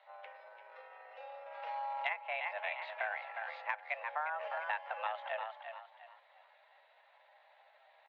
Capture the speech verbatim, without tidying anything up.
Decades of experience have confirmed that the most